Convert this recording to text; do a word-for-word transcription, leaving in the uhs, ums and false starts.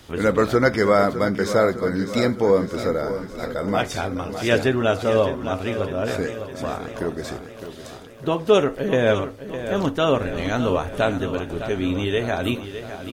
Una persona que va, va a empezar con el tiempo, va a empezar a, a calmarse. A calmarse y hacer un asado más rico todavía. Sí, sí, creo que sí. Doctor, eh, hemos estado renegando bastante para que usted viniera. Es